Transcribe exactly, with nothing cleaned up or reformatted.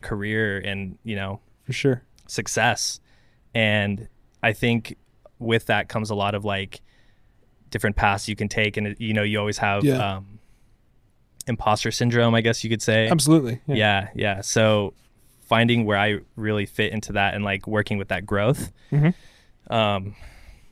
career and, you know, for sure, success. And I think with that comes a lot of like different paths you can take. And, you know, you always have yeah. um, imposter syndrome, I guess you could say. Absolutely. Yeah. yeah. Yeah. So finding where I really fit into that and like working with that growth. Mm-hmm. Um,